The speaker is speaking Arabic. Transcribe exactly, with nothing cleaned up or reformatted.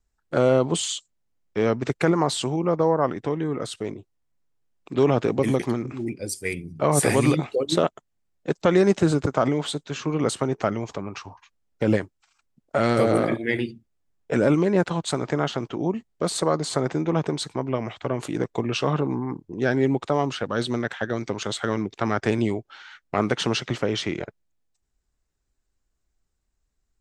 آه بص، آه، بتتكلم على السهولة دور على الإيطالي والأسباني. دول هتقبض لك من الايطالي والاسباني اه هتقبض سهلين لك س- طيب؟ الطلياني تز- تتعلمه في ست شهور، الأسباني تتعلمه في ثمان شهور. كلام. طب آه والالماني؟ الألماني هتاخد سنتين عشان تقول، بس بعد السنتين دول هتمسك مبلغ محترم في إيدك كل شهر. م- يعني المجتمع مش هيبقى عايز منك حاجة، وأنت مش عايز حاجة من المجتمع تاني، وما عندكش مشاكل في أي شيء يعني.